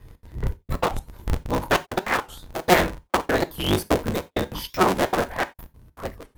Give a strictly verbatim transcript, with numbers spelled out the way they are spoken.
Multiple keys open the stronger path quickly.